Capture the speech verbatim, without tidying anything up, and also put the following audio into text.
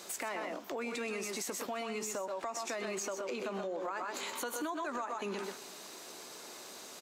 scale. All you're doing is disappointing yourself, frustrating yourself even more, right? So it's not the right thing to